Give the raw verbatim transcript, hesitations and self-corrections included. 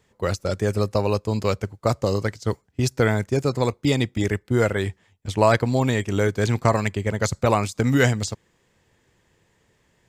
ja tietyllä tavalla tuntuu, että kun katsoo jotakin sun historiaa, niin tietyllä tavalla pieni piiri pyörii, ja sulla aika moniakin löytyy, esimerkiksi Karonikin, kenen kanssa pelannut sitten myöhemmässä